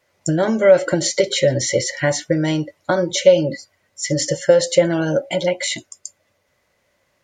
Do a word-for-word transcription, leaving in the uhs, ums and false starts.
The number of constituencies has remained unchanged since the first general election.